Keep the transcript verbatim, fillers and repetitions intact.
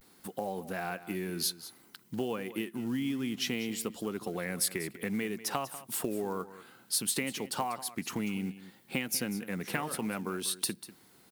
all of that is, boy, it really changed the political landscape and made it tough for substantial talks between Hansen and the council members to